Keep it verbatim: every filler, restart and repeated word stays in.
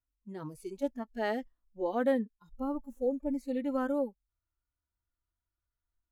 நாம செஞ்ச தப்ப வார்டன் அப்பாவுக்கு ஃபோன் பண்ணி சொல்லிடுவாரோ?